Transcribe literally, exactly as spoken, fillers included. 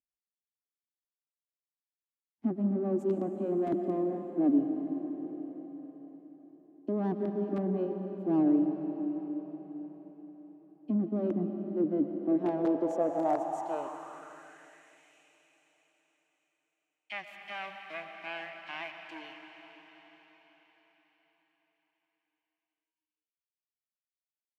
Having the Rosie or K-Red Cola ready. Elaborately ornate, flowery. In a blatant, vivid, or highly disorganized state. F L O R I D.